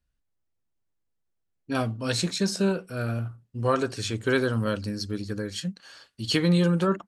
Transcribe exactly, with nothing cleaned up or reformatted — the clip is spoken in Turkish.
Ya açıkçası e, bu arada teşekkür ederim verdiğiniz bilgiler için. iki bin yirmi dört